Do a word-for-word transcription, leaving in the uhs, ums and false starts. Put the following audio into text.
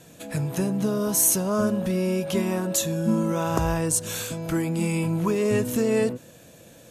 And then the sun began to rise, bringing with it